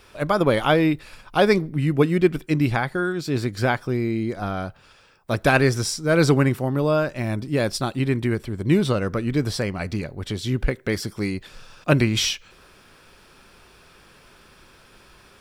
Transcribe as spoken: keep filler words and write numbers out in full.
And by the way, I I think you, what you did with Indie Hackers is exactly uh, like that is this that is a winning formula. And yeah, it's not you didn't do it through the newsletter, but you did the same idea, which is you picked basically a niche.